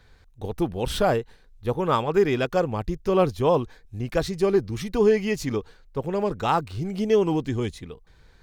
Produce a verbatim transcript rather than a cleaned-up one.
গত বর্ষায় যখন আমাদের এলাকার মাটির তলার জল নিকাশী জলে দূষিত হয়ে গিয়েছিল তখন আমার গা ঘিনঘিনে অনুভূতি হয়েছিল।